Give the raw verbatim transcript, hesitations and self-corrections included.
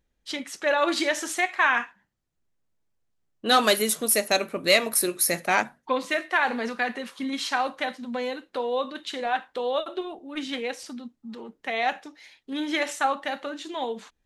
Tinha que esperar o gesso secar. Não, mas eles consertaram o problema, conseguiram consertar? Consertaram, mas o cara teve que lixar o teto do banheiro todo, tirar todo o gesso do, do teto e engessar o teto todo de novo.